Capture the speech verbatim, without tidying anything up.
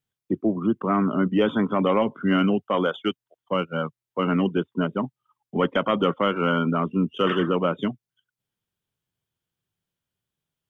Tu n'es pas obligé de prendre un billet à cinq cents dollars puis un autre par la suite pour faire, euh, faire une autre destination. On va être capable de le faire euh, dans une seule réservation.